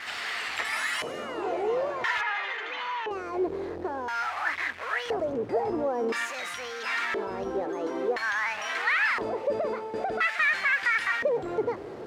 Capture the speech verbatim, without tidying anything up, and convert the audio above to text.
Really good one, sissy. Ay, ay, ay.